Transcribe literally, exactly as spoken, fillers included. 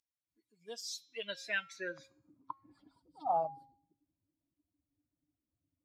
this, in a sense, is um,